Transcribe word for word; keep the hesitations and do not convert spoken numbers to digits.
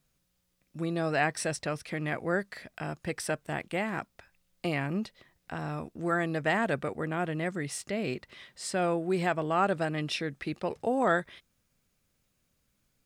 we know the Access to Healthcare Network uh, picks up that gap. And uh, we're in Nevada, but we're not in every state. So we have a lot of uninsured people, or